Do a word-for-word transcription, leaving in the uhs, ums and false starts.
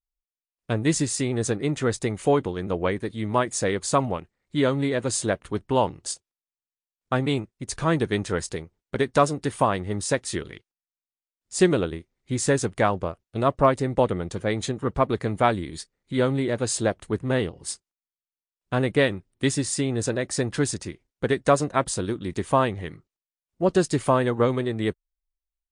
And this is seen as an interesting foible in the way that you might say of someone, he only ever slept with blondes. I mean, it's kind of interesting, but it doesn't define him sexually. Similarly, he says of Galba, an upright embodiment of ancient Republican values, he only ever slept with males. And again, this is seen as an eccentricity, but it doesn't absolutely define him. What does define a Roman in the